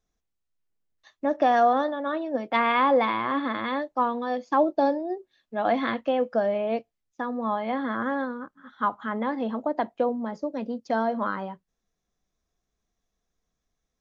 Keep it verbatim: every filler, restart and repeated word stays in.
Nó kêu á, nó nói với người ta á là á hả, con, ơ, xấu tính, rồi á hả keo kiệt, xong rồi á hả, học hành á thì hổng có tập trung mà suốt ngày đi chơi hoài à.